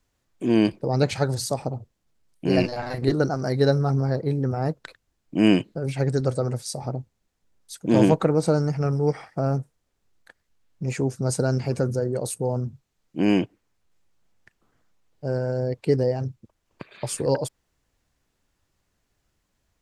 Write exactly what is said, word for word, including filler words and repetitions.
امم. انت ما عندكش حاجة في الصحراء، امم. يعني عاجلا ام اجلا مهما ايه اللي معاك، امم. مفيش حاجة تقدر تعملها في الصحراء. بس كنت امم. بفكر مثلا ان احنا نروح آه، نشوف مثلا حتت زي اسوان، امم. آه كده يعني. أسوان